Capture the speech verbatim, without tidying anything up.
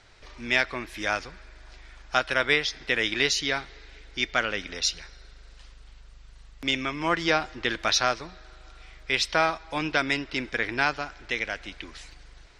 me ha confiado a través de la Iglesia y para la Iglesia. Mi memoria del pasado está hondamente impregnada de gratitud.